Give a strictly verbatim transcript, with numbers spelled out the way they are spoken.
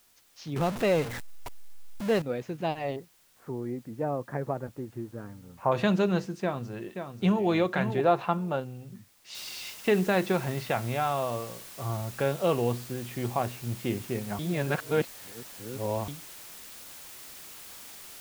喜欢被认为是在属于比较开发的地区这样子。好像真的是这样子，这样子，因为我有感觉到他们现在就很想要呃跟俄罗斯去划清界限，然后一年的对哦。